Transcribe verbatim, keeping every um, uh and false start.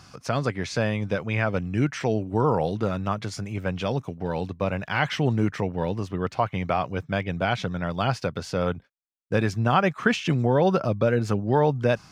It sounds like you're saying that we have a neutral world, uh, not just an evangelical world, but an actual neutral world, as we were talking about with Megan Basham in our last episode, that is not a Christian world, uh, but it is a world that